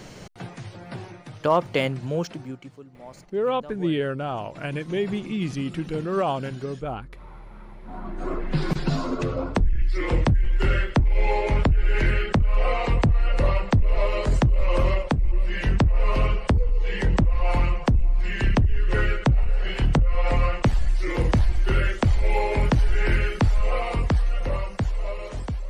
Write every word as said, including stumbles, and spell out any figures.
Top ten most beautiful mosques. We're in up the in world. the air now, and it may be easy to turn around and go back.